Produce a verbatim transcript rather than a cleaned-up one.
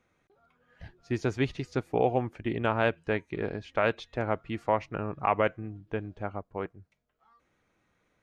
Sie ist das wichtigste Forum für die innerhalb der Gestalttherapie forschenden und arbeitenden Therapeuten.